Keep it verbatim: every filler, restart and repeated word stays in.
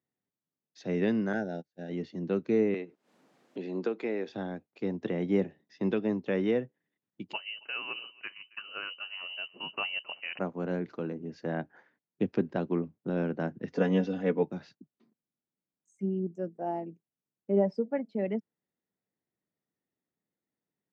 Se ha ido en nada, o sea, yo siento que yo siento que, o sea, que entre ayer, siento que entre ayer y que afuera del colegio, o sea, qué espectáculo, la verdad. Extraño esas épocas. Sí, total. Era súper chévere